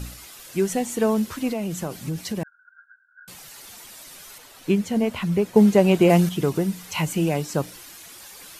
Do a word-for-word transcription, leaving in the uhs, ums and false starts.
요사스러운 풀이라 해서 요초라. 인천의 담배공장에 대한 기록은 자세히 알 수 없다.